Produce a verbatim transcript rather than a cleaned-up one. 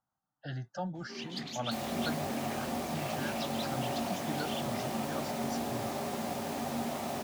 Elle est embauchée par la compagnie Singer comme pilote junior spécialisée.